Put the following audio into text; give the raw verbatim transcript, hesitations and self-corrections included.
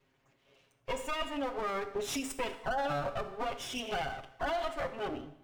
It says in the word that she spent all of what she had, all of her money,